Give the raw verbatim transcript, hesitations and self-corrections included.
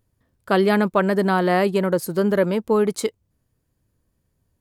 கல்யாணம் பண்ணதுனால என்னோட சுதந்திரமே போயிடுச்சு.